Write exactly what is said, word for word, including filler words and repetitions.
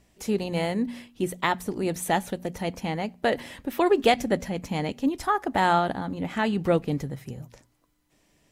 tuning in. He's absolutely obsessed with the Titanic. But before we get to the Titanic, can you talk about um, you know, how you broke into the field?